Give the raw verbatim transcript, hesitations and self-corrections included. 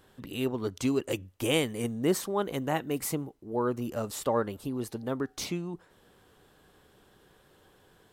be able to do it again in this one, and that makes him worthy of starting. He was the number two